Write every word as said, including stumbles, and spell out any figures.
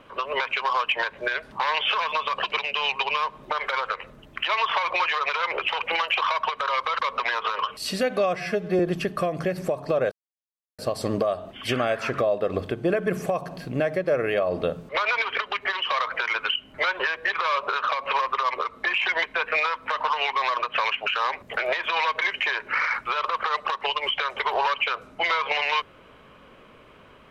Məhkəmə hakimiyyətinin hansı azadlı durumda olduğuna mən bələdəm. Yalnız xalqıma güvənirəm, çox güman ki, xalqla bərabər addımlayacağıq. Sizə qarşı deyir ki, konkret faktlar əsasında cinayət işi qaldırılıbdır. Belə bir fakt nə qədər realdır? Məndən ötürü bu gülünç xarakterlidir. Mən e, bir daha e, xatırladıram, beş il müddətində prokuror orqanlarında çalışmışam. Necə ola bilir ki, Zərdab rayon prokurorluğu müstəntiqi olarkən bu məzmunlu